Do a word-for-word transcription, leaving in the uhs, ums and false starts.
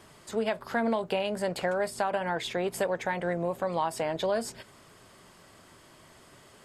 So we have criminal gangs and terrorists out on our streets that we're trying to remove from Los Angeles.